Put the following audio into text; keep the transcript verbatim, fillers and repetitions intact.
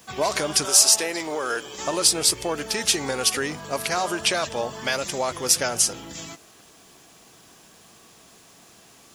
Welcome to the Sustaining Word, a listener-supported teaching ministry of Calvary Chapel, Manitowoc, Wisconsin.